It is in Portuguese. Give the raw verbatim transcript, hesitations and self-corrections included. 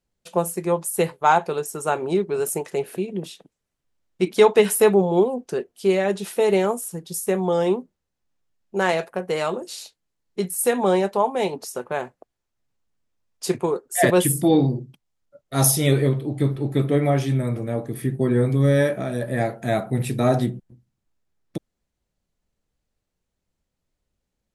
conseguir observar pelos seus amigos, assim, que têm filhos, e que eu percebo muito que é a diferença de ser mãe na época delas e de ser mãe atualmente, sabe qual é? Tipo, se É, você. tipo, assim, eu, eu- o que eu, o que eu tô imaginando, né? O que eu fico olhando é, é, é a, é a quantidade